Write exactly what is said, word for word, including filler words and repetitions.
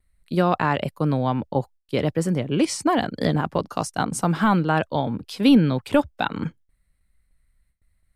Jag är ekonom och representerar lyssnaren i den här podcasten som handlar om kvinnokroppen.